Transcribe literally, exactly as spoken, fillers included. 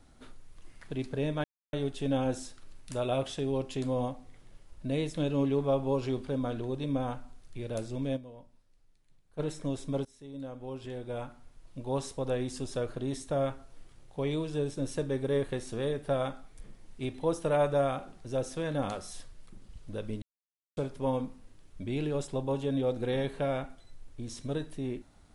Pripremajući nas da lakše uočimo neizmjernu ljubav Božju prema ljudima i razumemo krsnu smrt Sina Božjega, Gospoda Isusa Hrista, koji uzeo na sebe grehe sveta i postrada za sve nas, da bi žrtvom bili oslobođeni od greha i smrti